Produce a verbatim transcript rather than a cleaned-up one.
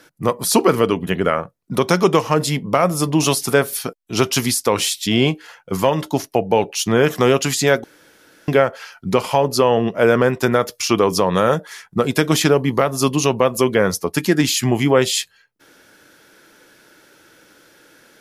No super według mnie gra. Do tego dochodzi bardzo dużo stref rzeczywistości, wątków pobocznych, no i oczywiście jak dochodzą elementy nadprzyrodzone, no i tego się robi bardzo dużo, bardzo gęsto. Ty kiedyś mówiłeś